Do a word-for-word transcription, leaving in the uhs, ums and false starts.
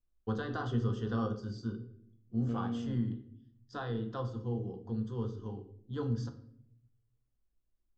我在大学所学到的知识，无法嗯去在到时候我工作的时候用上。